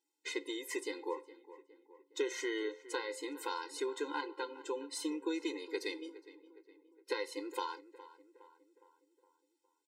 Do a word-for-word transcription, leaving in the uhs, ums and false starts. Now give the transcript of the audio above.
是第一次见过。这是在刑法修正案当中新规定的一个罪名，在刑法